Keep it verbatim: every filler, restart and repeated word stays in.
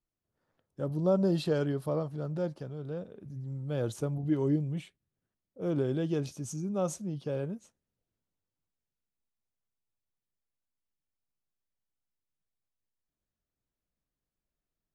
Ya bunlar ne işe yarıyor falan filan derken öyle meğersem bu bir oyunmuş. Öyle öyle gelişti. Sizin nasıl hikayeniz?